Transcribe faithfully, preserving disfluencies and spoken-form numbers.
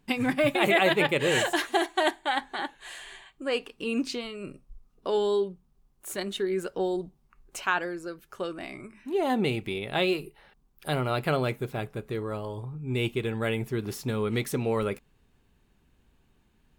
right? I, I think it is. Like ancient, old, centuries old tatters of clothing. Yeah, maybe. I I don't know. I kind of like the fact that they were all naked and running through the snow. It makes it more like